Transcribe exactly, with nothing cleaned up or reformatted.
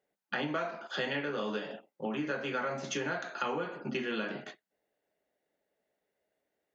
Hainbat genero daude, horietatik garrantzitsuenak hauek direlarik.